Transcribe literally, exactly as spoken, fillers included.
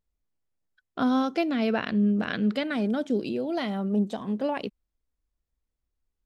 Ờ, cái này bạn bạn cái này nó chủ yếu là mình chọn cái loại